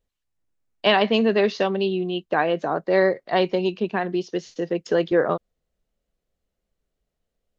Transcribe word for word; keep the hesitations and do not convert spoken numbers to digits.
And I think that there's so many unique diets out there. I think it could kind of be specific to like your own